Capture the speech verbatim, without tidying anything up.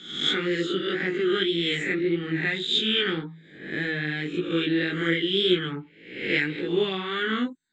Sono delle sottocategorie sempre di montalcino, eh, tipo il morellino, che è anche buono,